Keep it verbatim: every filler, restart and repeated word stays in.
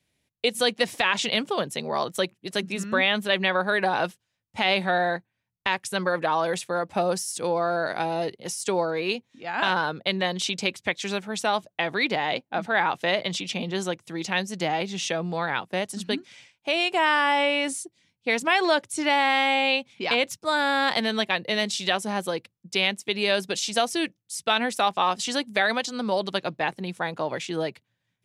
it's like the fashion influencing world. It's like it's like these mm-hmm. brands that I've never heard of pay her X number of dollars for a post or uh, a story. Yeah. Um, and then she takes pictures of herself every day of her outfit, and she changes like three times a day to show more outfits. And mm-hmm. she'll be like, hey guys, here's my look today. Yeah. It's blah. And then like, on, and then she also has like dance videos, but she's also spun herself off. She's like very much in the mold of like a Bethany Frankel, where she like